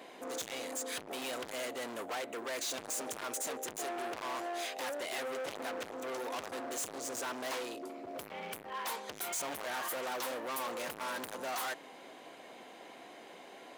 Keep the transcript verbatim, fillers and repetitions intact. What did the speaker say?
The chance, being led in the right direction, sometimes tempted to do wrong. After everything I've been through, all the decisions I made, somewhere I feel I went wrong, and I another art.